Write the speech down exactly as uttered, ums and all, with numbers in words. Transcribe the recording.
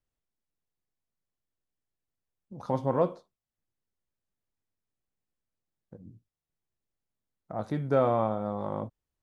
خمس مرات. اكيد ده